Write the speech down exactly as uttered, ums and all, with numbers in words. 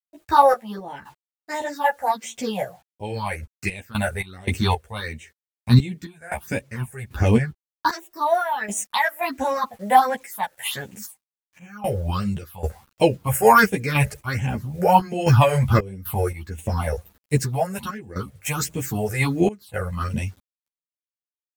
Power Bueller, that is our pledge to you. Oh, I definitely like your pledge. And you do that for every poem? Of course, every poem, no exceptions. How wonderful. Oh, before I forget, I have one more home poem for you to file. It's one that I wrote just before the award ceremony.